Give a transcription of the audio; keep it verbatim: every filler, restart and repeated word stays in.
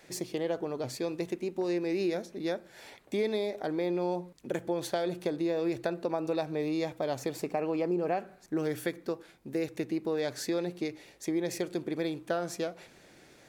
se genera con ocasión de este tipo de medidas, ¿ya? Tiene al menos responsables que al día de hoy están tomando las medidas para hacerse cargo y aminorar los efectos de este tipo de acciones que, si bien es cierto en primera instancia,